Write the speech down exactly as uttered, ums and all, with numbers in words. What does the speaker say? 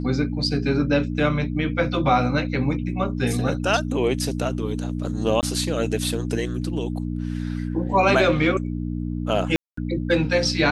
coisa com certeza deve ter a mente meio perturbada, né? Que é muito de manter, né? Você tá doido, você tá doido, rapaz. Nossa senhora, deve ser um trem muito louco. Um colega Mas... meu, ah. ele penitenciário,